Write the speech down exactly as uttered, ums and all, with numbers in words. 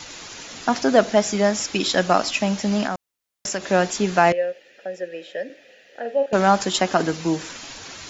After the President's speech about strengthening our security via conservation, I walked around to check out the booth.